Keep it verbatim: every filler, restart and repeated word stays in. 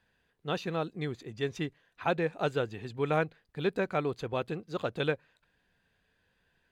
ናሽናል ኒውስ ኤጀንሲ ሓደ ኣዛዚ ሂዝቡላህን ክልተ ካልኦት ሰባትን ዝቐተለ